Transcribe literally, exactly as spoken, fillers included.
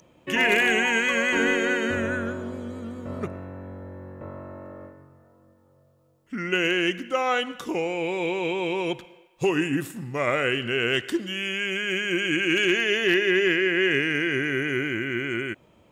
Leg dein Kopf auf meine Knie.